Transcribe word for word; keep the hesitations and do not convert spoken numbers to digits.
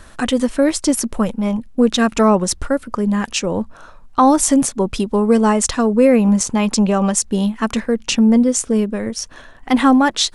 After the first disappointment, which after all was perfectly natural, all sensible people realized how weary Miss Nightingale must be after her tremendous labours, and how much